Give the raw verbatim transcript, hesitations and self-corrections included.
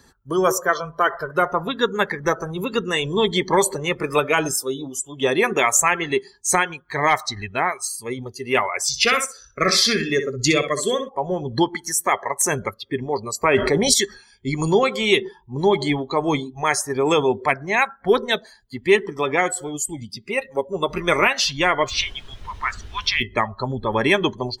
было, скажем так, когда-то выгодно, когда-то невыгодно, и многие просто не предлагали свои услуги аренды, а сами, ли, сами крафтили, да, свои материалы. А сейчас расширили этот диапазон, по-моему, до пятисот процентов теперь можно ставить комиссию, и многие, многие, у кого мастер левел поднят, поднят, теперь предлагают свои услуги. Теперь, вот, ну, например, раньше я вообще не мог попасть в очередь там кому-то в аренду, потому что